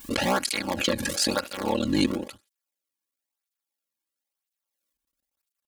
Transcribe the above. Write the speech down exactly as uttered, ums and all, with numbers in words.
The parent game object is select the role enabled.